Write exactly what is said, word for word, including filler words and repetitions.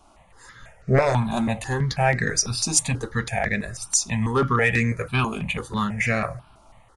Wang and the Ten Tigers assisted the protagonists in liberating the village of Lanzhou.